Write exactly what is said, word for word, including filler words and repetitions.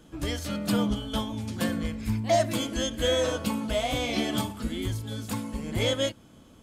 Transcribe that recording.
Listen to the lonely, every good girl.